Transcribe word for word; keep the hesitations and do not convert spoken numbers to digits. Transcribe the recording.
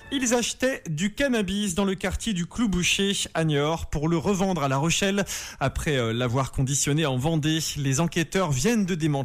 Ils achetaient du cannabis dans le quartier du Clou-Boucher à Niort pour le revendre à La Rochelle. Après l'avoir conditionné en Vendée, les enquêteurs viennent de démentir